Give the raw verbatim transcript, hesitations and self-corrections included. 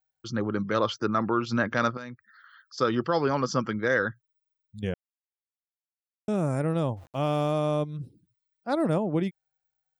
and they would embellish the numbers and that kind of thing. So you're probably onto something there. Yeah. Uh, I don't know. Um, I don't know. What do you?